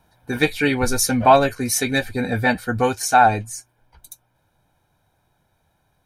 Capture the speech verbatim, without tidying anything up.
The victory was a symbolically significant event for both sides.